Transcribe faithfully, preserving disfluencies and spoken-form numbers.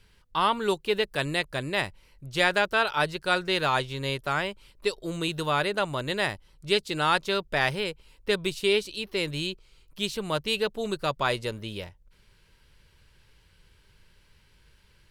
आम लोकें दे कन्नै-कन्नै जैदातर अज्जकल दे राजनेताएं ते उम्मीदवारें दा मन्नना ऐ जे चुनांऽ च पैहे ते बशेश हितें दी किश मती गै भूमका पाई जंदी ऐ।